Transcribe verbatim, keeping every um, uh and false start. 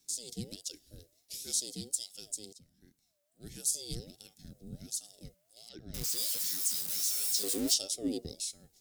是一天没讲话，还是一天解放自己讲话？我还是有一点跑步，而且也也有时也好奇的是，其实我写出了一本书，